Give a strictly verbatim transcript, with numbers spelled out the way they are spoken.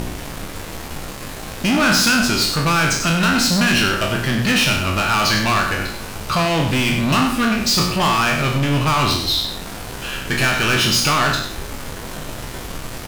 The U S Census provides a nice measure of the condition of the housing market, called the monthly supply of new houses. The calculation starts